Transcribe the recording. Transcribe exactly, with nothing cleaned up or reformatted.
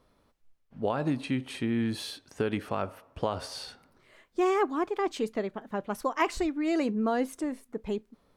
Why did you choose thirty-five plus? Yeah, why did I choose thirty-five plus? Well, actually, really, most of the people